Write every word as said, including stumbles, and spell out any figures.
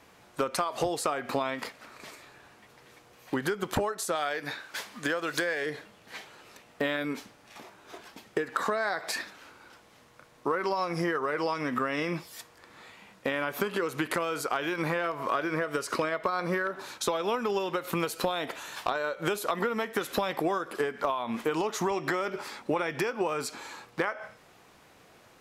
the top hole side plank. We did the port side the other day, and it cracked right along here, right along the grain. And I think it was because I didn't have I didn't have this clamp on here. So I learned a little bit from this plank. I, uh, this I'm going to make this plank work. It um, it looks real good. What I did was that